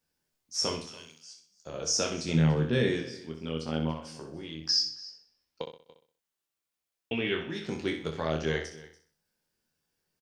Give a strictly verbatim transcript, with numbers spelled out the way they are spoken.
sometimes uh, seventeen hour days with no time off for weeks, o- only to recomplete the project